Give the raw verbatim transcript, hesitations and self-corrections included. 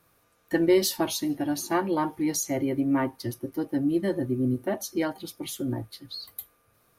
També és força interessant l'àmplia sèrie d'imatges de tota mida de divinitats i altres personatges.